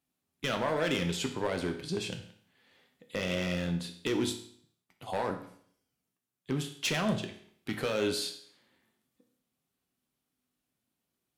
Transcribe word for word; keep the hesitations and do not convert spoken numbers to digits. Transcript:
you know, I'm already in a supervisory position, and it was hard. It was challenging because